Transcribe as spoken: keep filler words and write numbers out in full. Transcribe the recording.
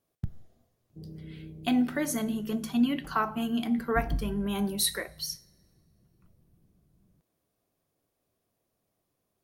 In prison he continued copying and correcting manuscripts.